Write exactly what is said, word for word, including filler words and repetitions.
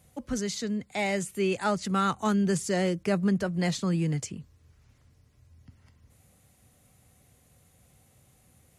Position as the Al-Jamaah on this uh, government of national unity?